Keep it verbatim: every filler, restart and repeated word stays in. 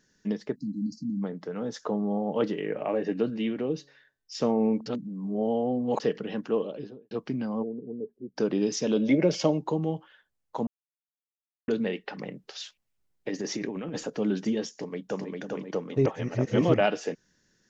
es que tengo en este momento, ¿no? Es como, oye, a veces los libros son como, no sé, por ejemplo, eso, eso opinaba un, un escritor y decía, los libros son como, como los medicamentos. Es decir, uno está todos los días, tome y tome y tome y tome, y Sí, tome sí, sí, para sí, sí. memorarse.